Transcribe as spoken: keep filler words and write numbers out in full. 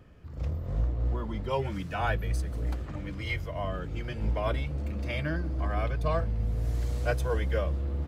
where we go when we die, basically. When we leave our human body container, our avatar, that's where we go.